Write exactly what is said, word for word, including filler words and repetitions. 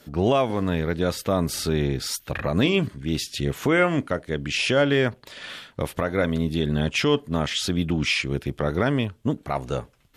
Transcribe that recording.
главной радиостанции страны, Вести эф эм. Как и обещали, в программе «Недельный отчет» наш соведущий в этой программе, ну, правда,